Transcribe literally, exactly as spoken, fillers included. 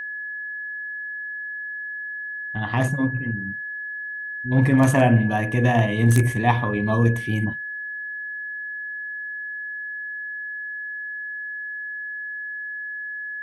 انا حاسس ممكن ممكن مثلا بعد كده يمسك سلاح ويموت فينا.